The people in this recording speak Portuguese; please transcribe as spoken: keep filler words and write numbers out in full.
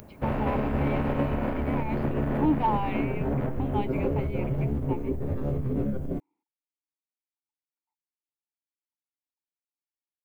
Tipo, não vai, não dá de gastar dinheiro com isso, sabe?